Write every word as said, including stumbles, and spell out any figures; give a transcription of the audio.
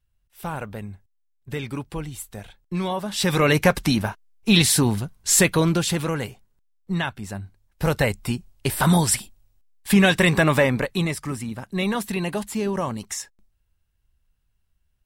Farben, del gruppo Lister. Nuova Chevrolet Captiva. Il S U V secondo Chevrolet. Napisan, protetti e famosi. Fino al trenta novembre, in esclusiva, nei nostri negozi Euronics.